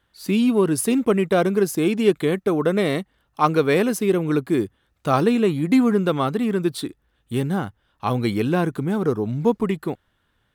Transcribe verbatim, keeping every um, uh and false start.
CEO resign பண்ணிட்டாருங்கற செய்திய கேட்ட உடனே அங்க வேலை செய்றவங்களுக்கு தலையில இடி விழுந்த மாதிரி இருந்துச்சு, ஏன்னா அவங்க எல்லாருக்குமே அவர ரொம்ப பிடிக்கும்.